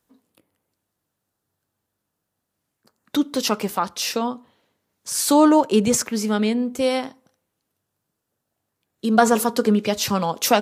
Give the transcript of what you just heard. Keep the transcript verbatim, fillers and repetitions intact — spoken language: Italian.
tutto ciò che faccio solo ed esclusivamente in base al fatto che mi piaccia o no, cioè